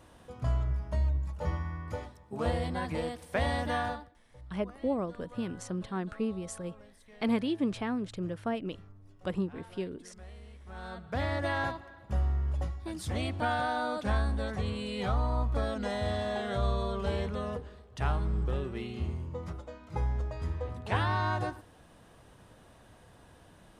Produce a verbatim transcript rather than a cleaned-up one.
When I get fed up. I had quarreled with him some time previously, and had even challenged him to fight me, but he refused. My bed up and sleep out under the open air, oh little tumbleweed.